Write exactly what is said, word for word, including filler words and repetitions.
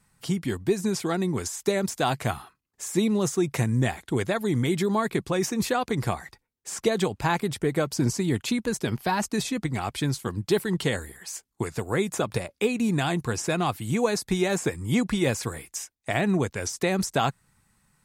Keep your business running with Stamps dot com. Seamlessly connect with every major marketplace and shopping cart. Schedule package pickups and see your cheapest and fastest shipping options from different carriers. With rates up to eighty-nine percent off U S P S and U P S rates. And with the Stamps dot com.